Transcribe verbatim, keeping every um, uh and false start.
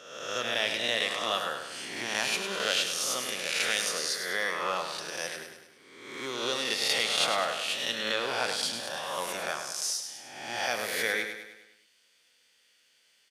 The magnetic lover. Toothbrush is something that translates very well to the bedroom. You're willing to take charge and know how to keep a healthy balance. You have a very